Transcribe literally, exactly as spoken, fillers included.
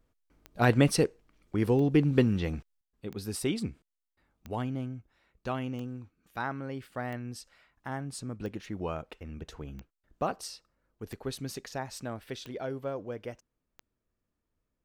I admit it, we've all been binging. It was the season. Wining, dining, family, friends, and some obligatory work in between. But with the Christmas success now officially over, we're getting...